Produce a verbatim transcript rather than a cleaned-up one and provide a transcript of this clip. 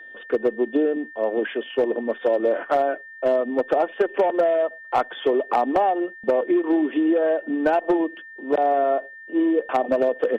افتاده بودیم آغوش صلح و مصالحه. متاسفانه عکس العمل با این روحیه نبود و این حملات